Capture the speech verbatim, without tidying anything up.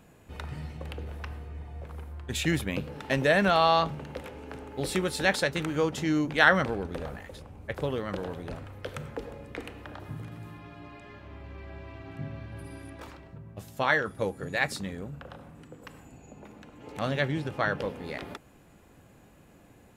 Excuse me. And then, uh, we'll see what's next. I think we go to... Yeah, I remember where we go next. I totally remember where we go. A fire poker. That's new. I don't think I've used the fire poker yet.